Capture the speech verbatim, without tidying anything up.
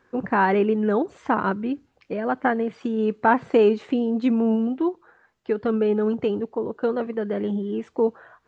um cara, ele não sabe, ela tá nesse passeio de fim de mundo, que eu também não entendo, colocando a vida dela em risco.